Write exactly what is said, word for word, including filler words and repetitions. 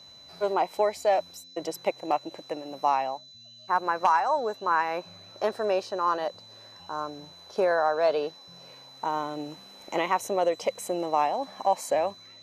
With my forceps, I just pick them up and put them in the vial. I have my vial with my information on it um, here already. Um, and I have some other ticks in the vial also.